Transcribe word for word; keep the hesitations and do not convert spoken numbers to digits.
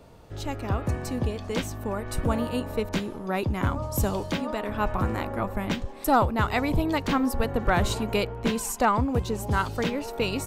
Check out to get this for twenty-eight fifty right now, so you better hop on that, girlfriend. So now everything that comes with the brush, you get the stone, which is not for your face.